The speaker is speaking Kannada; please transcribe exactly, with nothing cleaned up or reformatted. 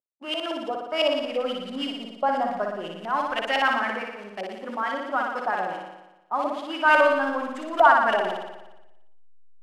ಏನು ಗೊತ್ತೇ ಇಲ್ದಿರೋ ಈ ಉತ್ಪನ್ನದ ಬಗ್ಗೆ ನಾವು ಪ್ರಚಾರ ಮಾಡಬೇಕು ಅಂತ ಇದ್ರ ಮಾಲೀಕರು ಅನ್ಕೋತಾರಲ್ಲ, ಅವ್ನು ಹೀಗಾಡೋದು ನಂಗೆ ಒಂಚೂರು ಆಗ್ಬರಲ್ಲ.